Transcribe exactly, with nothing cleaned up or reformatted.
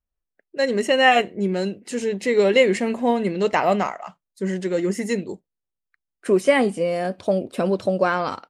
那你们现在你们就是这个烈屿深空，你们都打到哪儿了？就是这个游戏进度。主线已经通全部通关了，